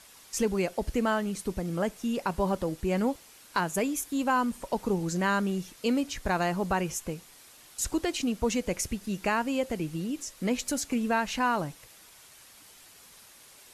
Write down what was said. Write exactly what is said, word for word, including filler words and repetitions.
Slibuje optimální stupeň mletí a bohatou pěnu a zajistí vám v okruhu známých image pravého baristy. Skutečný požitek z pití kávy je tedy víc, než co skrývá šálek.